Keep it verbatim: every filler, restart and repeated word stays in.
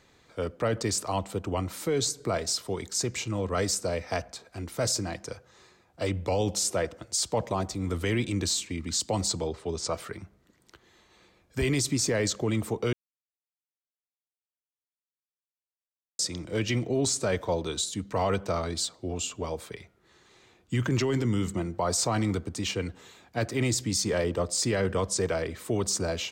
Her protest outfit won first place for Exceptional Race Day hat and fascinator, a bold statement spotlighting the very industry responsible for the suffering. The N S P C A is calling for urging all stakeholders to prioritise horse welfare. You can join the movement by signing the petition at nspca.co.za forward slash